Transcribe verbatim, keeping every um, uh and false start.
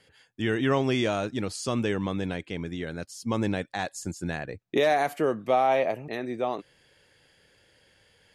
Your your only uh, you know Sunday or Monday night game of the year, and that's Monday night at Cincinnati. Yeah, after a bye, I don't Andy Dalton.